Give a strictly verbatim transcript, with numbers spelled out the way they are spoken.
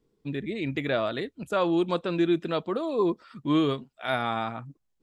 తిరిగి ఇంటికి రావాలి. సో, ఆ ఊరు మొత్తం తిరుగుతున్నప్పుడు ఊ ఆహ్